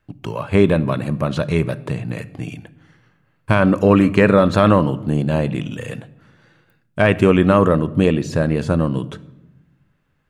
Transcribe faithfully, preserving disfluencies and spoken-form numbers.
Mutta heidän vanhempansa eivät tehneet niin. Hän oli kerran sanonut niin äidilleen. Äiti oli nauranut mielissään ja sanonut,